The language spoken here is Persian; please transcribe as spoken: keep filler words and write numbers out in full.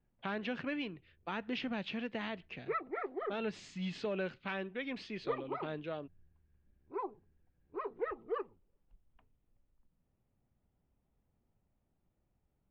پنجاه ببین بعد بشه بچه رو درک کرد. من سی سال پنج بگیم سی سال حالا پنجاه هم